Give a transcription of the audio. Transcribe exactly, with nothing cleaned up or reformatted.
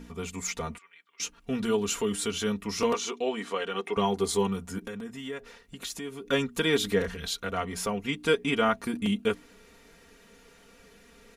dos Estados Unidos. Um deles foi o sargento Jorge Oliveira, natural da zona de Anadia e que esteve em três guerras: Arábia Saudita, Iraque e a